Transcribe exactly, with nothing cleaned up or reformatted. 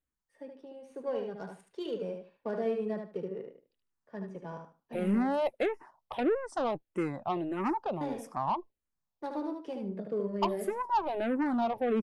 最近すごいなんかスキーで話題になってる感じがあえー、ります。え、軽井沢って、あの、長野県なんはい。ですか？長野県だと思いあ、そうます。なんだ。なるほど、なるほど。行っ